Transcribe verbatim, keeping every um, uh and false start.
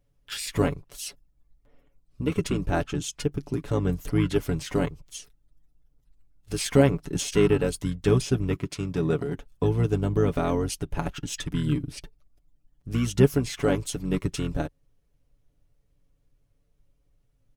Strengths. Nicotine patches typically come in three different strengths. The strength is stated as the dose of nicotine delivered over the number of hours the patch is to be used. These different strengths of nicotine patches